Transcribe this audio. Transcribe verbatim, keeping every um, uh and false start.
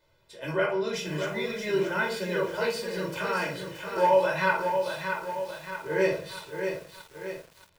And revolution is really, really nice, and there are places and times for all that happens. There is, there is, there is.